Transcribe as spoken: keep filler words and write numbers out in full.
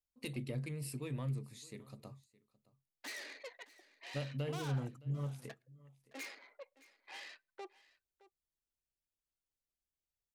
ってて逆にすごい満足してる方。だ、大丈夫なまあ、のかなって。太っ